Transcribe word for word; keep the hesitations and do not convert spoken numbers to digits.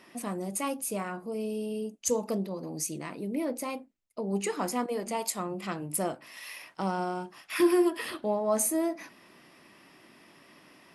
反而在家会做更多东西啦。有没有在？我就好像没有在床躺着，呃，我我是